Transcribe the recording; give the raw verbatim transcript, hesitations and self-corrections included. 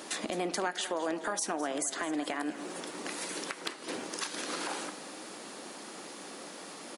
in intellectual and personal ways time and again.